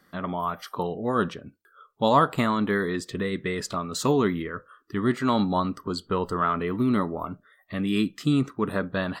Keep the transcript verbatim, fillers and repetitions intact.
etymological origin. While our calendar is today based on the solar year, the original month was built around a lunar one, and the eighteenth would have been